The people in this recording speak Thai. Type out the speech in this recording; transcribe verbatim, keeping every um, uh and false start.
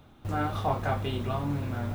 มาขอกลับไปอีกรอบนึงนะ